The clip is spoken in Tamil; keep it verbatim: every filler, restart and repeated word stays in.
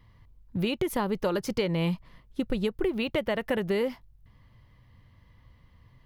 வீட்டு சாவி தொலைச்சிட்டேனே, இப்ப எப்படி வீட்ட திறக்கறது?